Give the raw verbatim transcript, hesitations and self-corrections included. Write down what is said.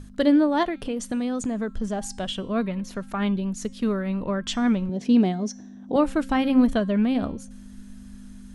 But in the latter case, the males never possess special organs for finding, securing, or charming the females, or for fighting with other males.